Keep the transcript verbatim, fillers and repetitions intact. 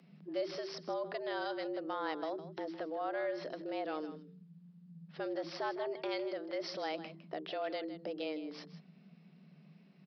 This is spoken of in the Bible as the waters of Merom. From the southern end of this lake, the Jordan begins.